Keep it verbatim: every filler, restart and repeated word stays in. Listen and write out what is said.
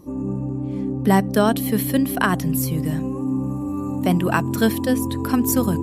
Bleib dort für fünf Atemzüge. Wenn du abdriftest, komm zurück.